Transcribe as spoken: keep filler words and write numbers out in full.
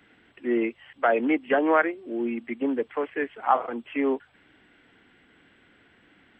The, by mid-January, we begin the process up until